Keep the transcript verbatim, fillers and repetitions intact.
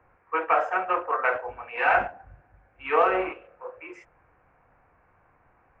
fue pasando por la comunidad y hoy